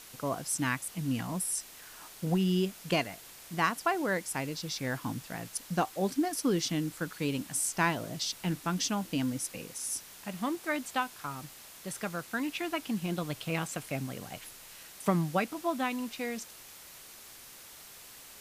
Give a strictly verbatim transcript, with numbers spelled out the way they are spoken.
of snacks and meals. We get it. That's why we're excited to share Home Threads, the ultimate solution for creating a stylish and functional family space. At home threads dot com, discover furniture that can handle the chaos of family life. From wipeable dining chairs